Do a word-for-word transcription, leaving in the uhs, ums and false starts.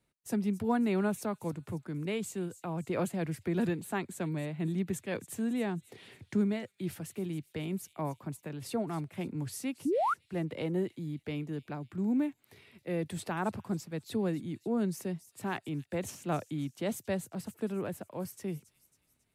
Som din bror nævner, så går du på gymnasiet, og det er også her, du spiller den sang, som uh, han lige beskrev tidligere. Du er med i forskellige bands og konstellationer omkring musik, blandt andet i bandet Blau Blume. Uh, du starter på konservatoriet i Odense, tager en bachelor i jazzbass, og så flytter du altså også til